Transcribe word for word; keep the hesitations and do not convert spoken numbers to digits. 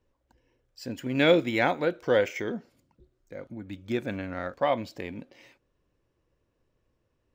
Since we know the outlet pressure that would be given in our problem statement,